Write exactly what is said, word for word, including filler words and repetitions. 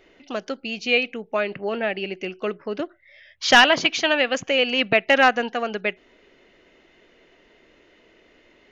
ಮತ್ತು PGI two point ಓ ನ ಅಡಿಯಲ್ಲಿ ತಿಳ್ಕೊಳ್ಬಹುದು. ಶಾಲಾ ಶಿಕ್ಷಣ ವ್ಯವಸ್ಥೆಯಲ್ಲಿ ಬೆಟರ್ ಆದಂತ ಒಂದು ಬೆಟ್